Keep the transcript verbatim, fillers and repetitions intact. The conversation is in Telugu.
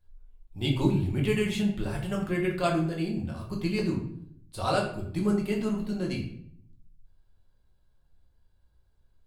నీకు limited edition platinum credit card ఉందని నాకు తెలియదు. చాలా కొద్దిమందికే దొరుకుతుందది.